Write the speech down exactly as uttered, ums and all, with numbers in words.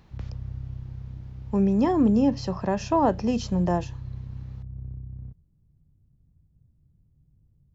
у меня мне все хорошо отлично даже